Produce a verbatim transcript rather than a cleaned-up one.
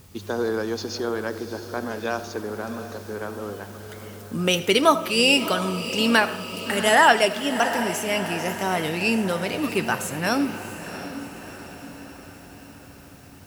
Vistas de la diócesis de Oberá que ya están allá celebrando en Catedral de Oberá. Me esperemos que con un clima agradable. Aquí en partes decían que ya estaba lloviendo. Veremos qué pasa, ¿no?